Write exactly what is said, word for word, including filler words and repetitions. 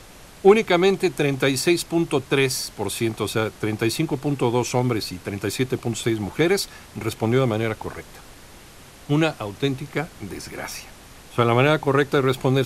únicamente treinta y seis punto tres por ciento, o sea, treinta y cinco punto dos hombres y treinta y siete punto seis mujeres, respondió de manera correcta. Una auténtica desgracia. O sea, la manera correcta de responder